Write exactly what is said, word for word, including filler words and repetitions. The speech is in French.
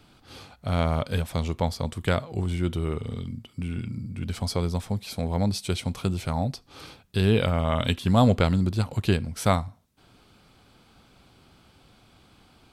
Euh, et enfin, je pense, en tout cas, aux yeux de, de, du, du défenseur des enfants, qui sont vraiment des situations très différentes, et, euh, et qui, moi, m'ont permis de me dire, ok, donc ça,